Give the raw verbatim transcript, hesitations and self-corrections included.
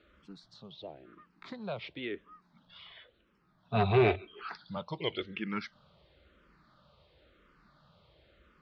zu sein. Kinderspiel. Aha. Mal gucken, ob das ein Kinderspiel ist.